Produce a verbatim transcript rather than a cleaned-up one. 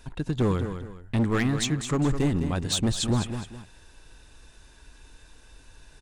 to the door, and were answered from within by the smith's wife.